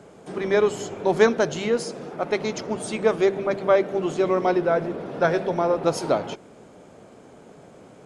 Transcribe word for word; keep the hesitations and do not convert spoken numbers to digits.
Primeiros noventa dias, até que a gente consiga ver como é que vai conduzir a normalidade da retomada da cidade.